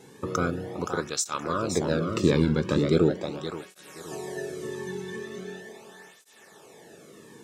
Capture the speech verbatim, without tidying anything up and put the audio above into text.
akan bekerja sama dengan Kiai Batan Jeruk.